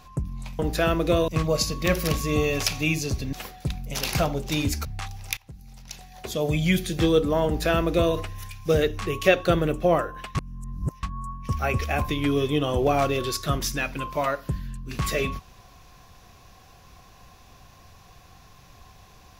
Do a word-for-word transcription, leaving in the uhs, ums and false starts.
a long time ago. And what's the difference is these is the and they come with these. So we used to do it a long time ago, but they kept coming apart. Like after you, you know, a while they'll just come snapping apart. We tape